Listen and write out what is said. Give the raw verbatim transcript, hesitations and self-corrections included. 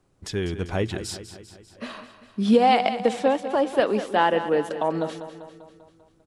to the pages? Yeah, the first place that we started was on the